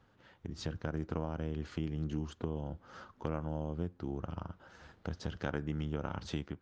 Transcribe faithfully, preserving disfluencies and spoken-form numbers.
e di cercare di trovare il feeling giusto con la nuova vettura per cercare di migliorarci il più